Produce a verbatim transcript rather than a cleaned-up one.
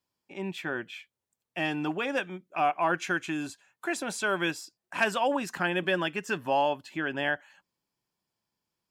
in church, and the way that uh, our church's Christmas service has always kind of been, like, it's evolved here and there.